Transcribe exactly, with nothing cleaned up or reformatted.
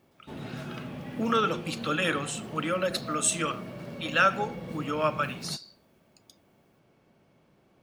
Uno de los pistoleros murió en la explosión y Lago huyó a París.